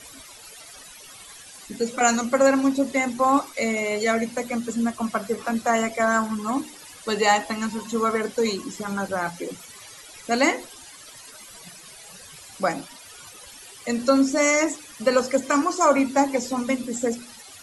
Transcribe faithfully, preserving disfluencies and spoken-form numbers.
Entonces, para no perder mucho tiempo, eh, ya ahorita que empiecen a compartir pantalla cada uno, pues ya tengan su archivo abierto y, y sea más rápido. ¿Sale? Bueno, entonces, de los que estamos ahorita, que son veintiséis